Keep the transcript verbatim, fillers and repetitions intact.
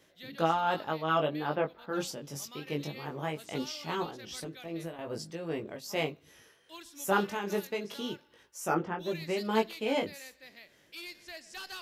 God allowed another person to speak into my life and challenge some things that I was doing or saying. Sometimes it's been Keith, sometimes it's been my kids.